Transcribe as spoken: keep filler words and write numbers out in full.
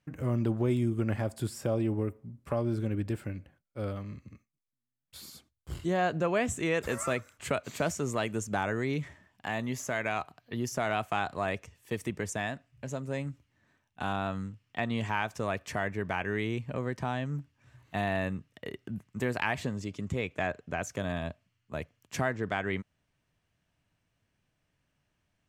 on the way you're going to have to sell your work probably is going to be different. Um, yeah, the way I see it, it's like tr- trust is like this battery, and you start out you start off at like fifty percent or something, um, and you have to like charge your battery over time, and it, there's actions you can take that that's gonna like charge your battery.